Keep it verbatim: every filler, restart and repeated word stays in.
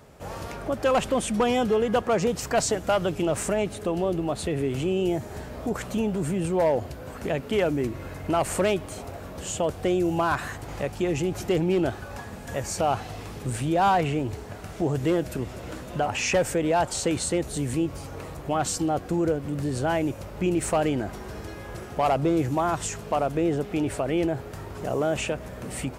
Enquanto elas estão se banhando ali, dá pra gente ficar sentado aqui na frente, tomando uma cervejinha, curtindo o visual. Porque aqui, amigo, na frente só tem o mar. Aqui a gente termina essa viagem por dentro da Scheffer Yacht seiscentos e vinte com a assinatura do design Pininfarina. Parabéns, Márcio, parabéns a Pininfarina. E a lancha ficou